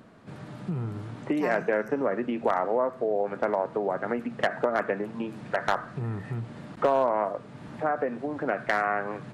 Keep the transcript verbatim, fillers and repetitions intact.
ที่อาจจะเคลื่อนไหวได้ดีกว่าเพราะว่าโฟมันจะรอตัวทำให้บิ๊กแคปก็อาจจะนิ่งๆนะครับก็ถ้าเป็นหุ้นขนาดกลาง